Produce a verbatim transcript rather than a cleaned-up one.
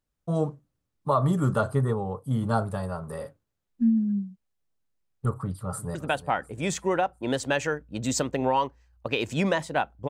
を、まあ見るだけでもいいなみたいなんで、うん。よく行きますね。Here's the best part. If you screw it up, you mismeasure, you do something wrong. Okay, if you mess it up,